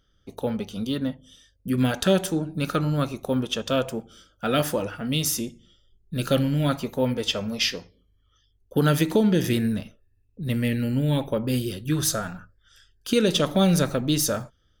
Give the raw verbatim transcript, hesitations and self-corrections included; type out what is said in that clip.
kikombe kingine. Jumatatu nikanunua kikombe cha tatu, alafu Alhamisi nikanunua kikombe cha mwisho. Kuna vikombe vinne nimenunua kwa bei ya juu sana. Kile cha kwanza kabisa